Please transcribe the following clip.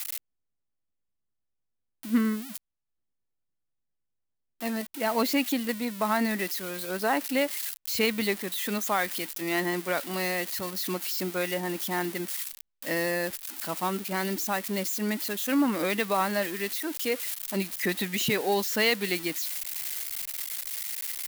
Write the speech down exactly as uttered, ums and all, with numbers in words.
Hımm. Evet, ya, o şekilde bir bahane üretiyoruz. Özellikle şey bile kötü, şunu fark ettim, yani, hani, bırakmaya çalışmak için, böyle, hani, kendim, eee, kafamda kendimi sakinleştirmeye çalışıyorum ama öyle bahaneler üretiyor ki, hani, kötü bir şey olsaya bile getir